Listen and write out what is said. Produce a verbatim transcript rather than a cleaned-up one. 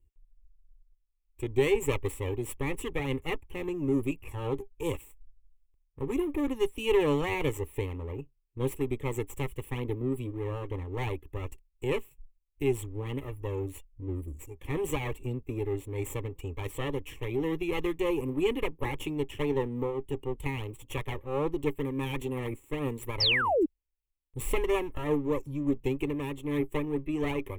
Today's episode is sponsored by an upcoming movie called If. Well, we don't go to the theater a lot as a family, mostly because it's tough to find a movie we're all going to like, but If is one of those movies. It comes out in theaters May seventeenth. I saw the trailer the other day, and we ended up watching the trailer multiple times to check out all the different imaginary friends that are in it. Some of them are what you would think an imaginary friend would be like,